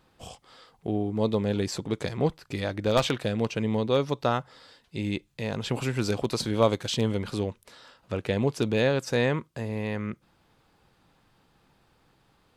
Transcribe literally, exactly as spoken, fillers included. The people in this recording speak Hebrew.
הוא מאוד דומה לעיסוק בקיימות, כי ההגדרה של קיימות שאני מאוד אוהב אותה, היא, אנשים חושבים שזה איכות הסביבה וקשים ומחזור, אבל קיימות זה בעצם